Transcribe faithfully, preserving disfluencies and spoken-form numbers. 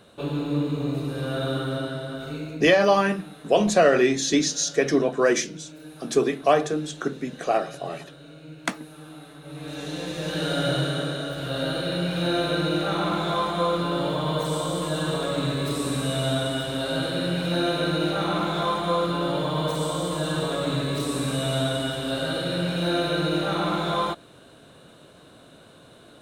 The airline voluntarily ceased scheduled operations until the items could be clarified.